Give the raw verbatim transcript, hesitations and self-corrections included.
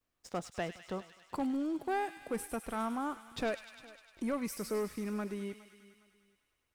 questo aspetto. Comunque questa trama, cioè io ho visto solo il film di